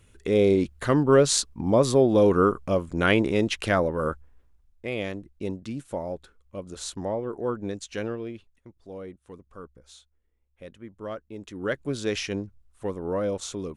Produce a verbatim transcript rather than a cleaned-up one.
a cumbrous muzzle loader of nine inch caliber, and in default of the smaller ordnance generally employed for the purpose. Had to be brought into requisition for the Royal Salute.